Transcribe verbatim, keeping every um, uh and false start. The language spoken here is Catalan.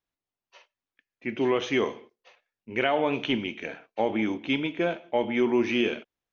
Titulació: grau en química, o bioquímica o biologia.